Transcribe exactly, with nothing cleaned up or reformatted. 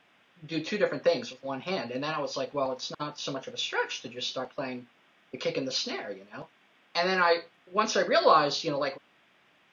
do two different things with one hand. And then I was like, well, it's not so much of a stretch to just start playing the kick and the snare, you know? And then I, once I realized, you know, like